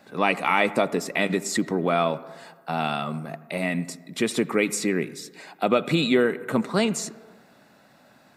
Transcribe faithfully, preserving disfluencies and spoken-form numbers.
Like, I thought this ended super well, um, and just a great series. Uh, but Pete, your complaints